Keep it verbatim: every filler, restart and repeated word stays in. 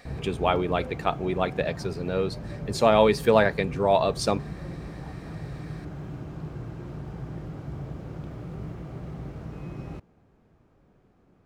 which is why we like the we like the X's and O's. And so I always feel like I can draw up some.